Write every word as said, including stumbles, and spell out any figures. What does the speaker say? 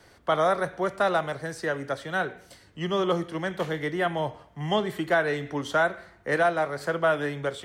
para dar respuesta a la emergencia habitacional. Y uno de los instrumentos que queríamos modificar e impulsar era la reserva de inversión.